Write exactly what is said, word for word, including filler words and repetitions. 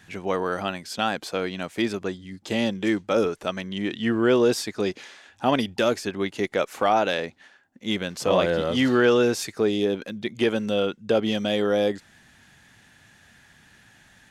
of where we're hunting snipe. So, you know, feasibly you can do both. I mean, you, you realistically, how many ducks did we kick up Friday even? So, oh, like, yeah. you realistically, given the W M A regs,